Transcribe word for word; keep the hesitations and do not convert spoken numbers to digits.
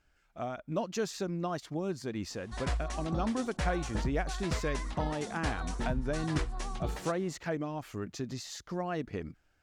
Uh, not just some nice words that he said, but uh, on a number of occasions he actually said, "I am," and then a phrase came after it to describe him.